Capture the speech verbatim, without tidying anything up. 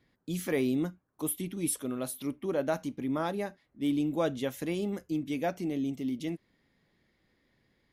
I frame costituiscono la struttura dati primaria dei linguaggi a frame impiegati nell'intelligenza artificiale.